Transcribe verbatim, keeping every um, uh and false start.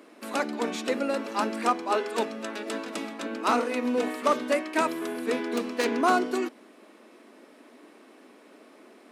Frack und Stiefelen an Kapp alt ob. Marimu flotte Kaffee tut den Mantel.